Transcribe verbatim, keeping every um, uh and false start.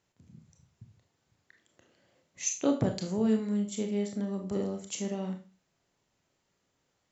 что по твоему интересного было вчера